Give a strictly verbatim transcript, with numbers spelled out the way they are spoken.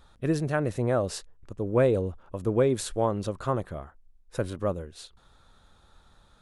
It isn't anything else but the wail of the wave swans of Connachar, said his brothers.